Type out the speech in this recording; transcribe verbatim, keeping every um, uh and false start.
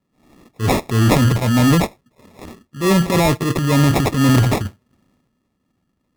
este, Vicente Fernández, deben ser altos y ya no existen en ese.